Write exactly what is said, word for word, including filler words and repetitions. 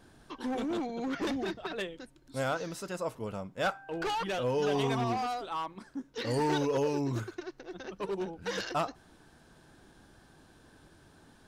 Uh. Alex. Naja, ihr müsst das jetzt aufgeholt haben. Ja. Oh, wieder, oh. wieder Jäger mit dem Muskelarm. Oh, oh. oh. Ah.